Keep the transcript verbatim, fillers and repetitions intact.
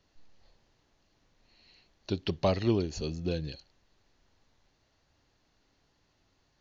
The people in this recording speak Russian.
ты тупорылое создание